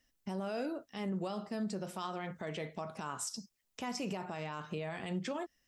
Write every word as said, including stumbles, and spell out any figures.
Hello and welcome to the Fathering Project podcast. Kati Gapayar here, and join